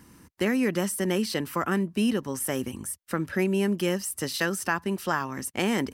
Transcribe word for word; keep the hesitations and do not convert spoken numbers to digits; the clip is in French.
They're your destination for unbeatable savings, from premium gifts to show-stopping flowers and